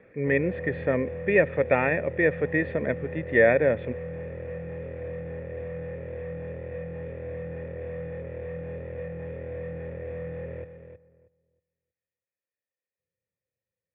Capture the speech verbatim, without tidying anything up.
En menneske, som beder for dig og beder for det, som er på dit hjerte, og som